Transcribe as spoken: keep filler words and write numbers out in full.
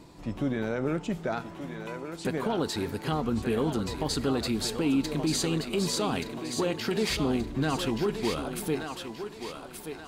The quality of the carbon build and possibility of speed can be seen inside, where traditional Nauta woodwork fit.